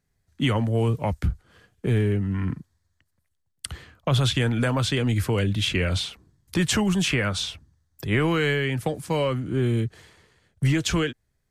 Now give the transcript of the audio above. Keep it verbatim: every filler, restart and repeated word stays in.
i området op. Øhm, og så siger han, lad mig se, om I kan få alle de shares. Det er tusind shares. Det er jo øh, en form for øh, virtuel